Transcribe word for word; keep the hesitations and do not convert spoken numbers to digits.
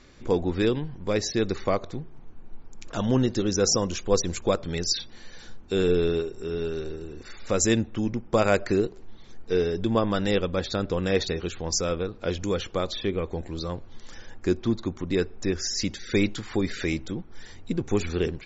Para o Governo vai ser, de facto, a monitorização dos próximos quatro meses, uh, uh, fazendo tudo para que, uh, de uma maneira bastante honesta e responsável, as duas partes cheguem à conclusão que tudo que podia ter sido feito foi feito, e depois veremos.